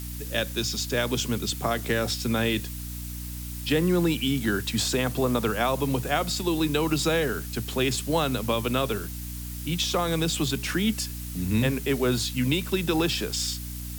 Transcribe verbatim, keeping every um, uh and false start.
at this establishment, this podcast tonight, genuinely eager to sample another album with absolutely no desire to place one above another. Each song on this was a treat, mm-hmm. and it was uniquely delicious.